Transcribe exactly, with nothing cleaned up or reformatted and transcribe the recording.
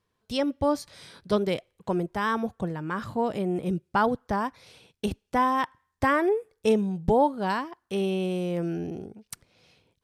tiempos donde comentábamos con la Majo en, en pauta, está tan en boga eh,